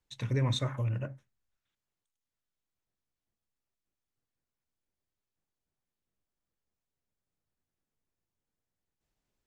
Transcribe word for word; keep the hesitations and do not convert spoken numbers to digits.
تستخدمها صح ولا لا.